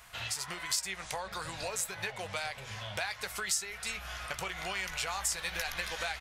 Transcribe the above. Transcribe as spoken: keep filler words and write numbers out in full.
This is moving Steven Parker, who was the nickelback, back to free safety and putting William Johnson into that nickelback.